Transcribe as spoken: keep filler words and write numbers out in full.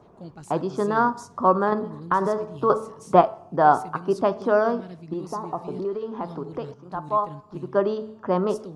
Additional, Coleman understood that the architectural design of the building has to take Singapore typically climate